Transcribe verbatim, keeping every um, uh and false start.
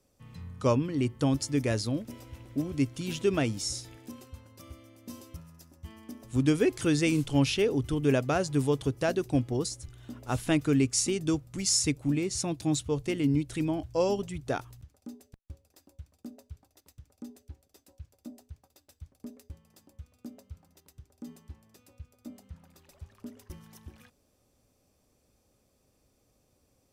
comme les tentes de gazon ou des tiges de maïs. Vous devez creuser une tranchée autour de la base de votre tas de compost afin que l'excès d'eau puisse s'écouler sans transporter les nutriments hors du tas.